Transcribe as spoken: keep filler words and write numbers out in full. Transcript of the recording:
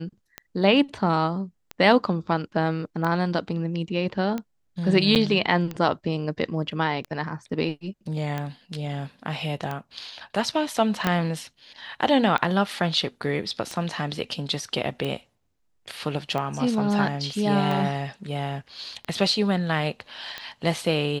later they'll confront them and I'll end up being the mediator because it usually Mm, ends up being a bit more dramatic than it has to be. yeah, yeah, I hear that. That's why sometimes, I don't know, I love friendship groups, but sometimes it can just get a bit full of drama Too much, sometimes. yeah. Yeah, yeah. Especially when like let's say